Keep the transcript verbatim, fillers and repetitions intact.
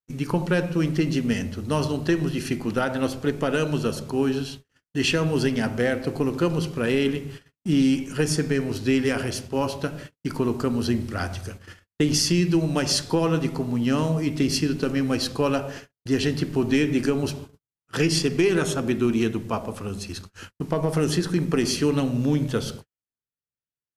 de completo entendimento. Nós não temos dificuldade, nós preparamos as coisas, deixamos em aberto, colocamos para ele e recebemos dele a resposta e colocamos em prática. Tem sido uma escola de comunhão e tem sido também uma escola de a gente poder, digamos, receber a sabedoria do Papa Francisco. O Papa Francisco impressiona muitas coisas.